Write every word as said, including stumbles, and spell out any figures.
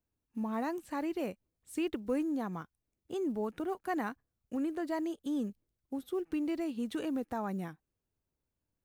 ᱢᱟᱲᱟᱝ ᱥᱟᱹᱨᱤ ᱨᱮ ᱥᱤᱴ ᱵᱟᱹᱧ ᱧᱟᱢᱟ ᱾ ᱤᱧ ᱵᱚᱛᱚᱨᱚᱜ ᱠᱟᱱᱟ ᱩᱱᱤ ᱫᱚ ᱡᱟᱹᱱᱤᱡ ᱤᱧ ᱩᱥᱩᱞ ᱯᱤᱸᱰᱟᱹ ᱨᱮ ᱦᱤᱡᱩᱜᱼᱮ ᱢᱮᱛᱟᱣᱟᱧᱟ ᱾